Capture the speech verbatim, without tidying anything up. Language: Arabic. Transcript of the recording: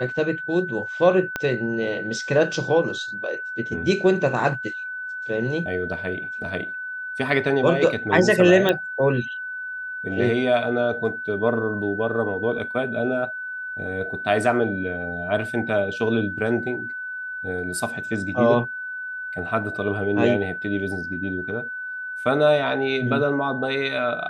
مكتبة كود وفرت ان من سكراتش خالص، بقت مم. بتديك وانت تعدل. فاهمني؟ ايوه، ده حقيقي، ده حقيقي. في حاجه تانية بقى هي برضه كانت عايز ملموسه اكلمك، معايا. قول لي. اللي ايه؟ هي انا كنت برضه بره موضوع الاكواد. انا آه، كنت عايز اعمل، آه، عارف انت شغل البراندنج آه، لصفحه فيس اه. جديده. كان حد طالبها مني، ايوه. يعني هيبتدي بيزنس جديد وكده. فانا يعني مم. بدل ما اقعد بقى ايه